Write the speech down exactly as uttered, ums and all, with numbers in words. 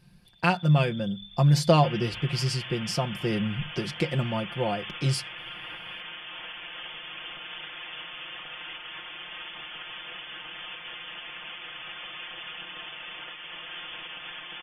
At the moment, I'm going to start with this because this has been something that's getting on my gripe, is